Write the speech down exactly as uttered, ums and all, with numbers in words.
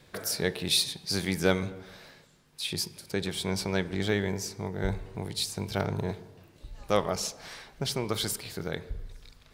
Jakiś z widzem. Ci tutaj dziewczyny są najbliżej, więc mogę mówić centralnie do was. Zresztą do wszystkich tutaj.